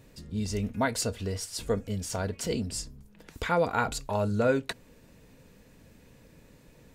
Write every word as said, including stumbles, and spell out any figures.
using Microsoft lists from inside of Teams. Power Apps are low